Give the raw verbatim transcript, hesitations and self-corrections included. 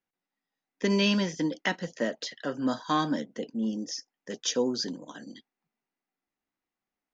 The name is an epithet of Muhammad that means "the chosen one".